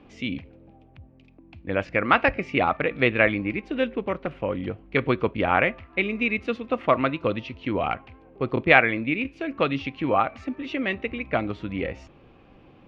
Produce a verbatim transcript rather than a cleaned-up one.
Sì. Nella schermata che si apre vedrai l'indirizzo del tuo portafoglio, che puoi copiare, e l'indirizzo sotto forma di codice Q R. Puoi copiare l'indirizzo e il codice Q R semplicemente cliccando su di esso.